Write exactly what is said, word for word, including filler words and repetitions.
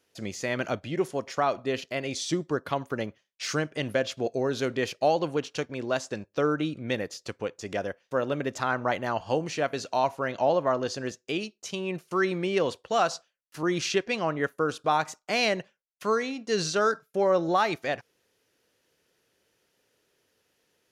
sesame salmon, a beautiful trout dish, and a super comforting shrimp and vegetable orzo dish, all of which took me less than thirty minutes to put together. For a limited time right now, Home Chef is offering all of our listeners eighteen free meals, plus free shipping on your first box and free dessert for life at